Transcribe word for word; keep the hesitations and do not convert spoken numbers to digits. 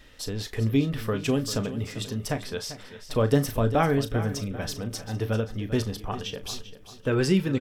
convened for a joint summit in Houston, Texas, to identify barriers preventing investment and develop new business partnerships. There was even the